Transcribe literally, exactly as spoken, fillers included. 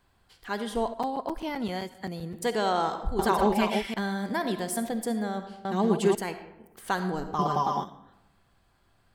他就说哦 OK 啊，你的你这个护照 OK OK， 嗯、呃，那你的身份证呢？然后我就在翻我的包包，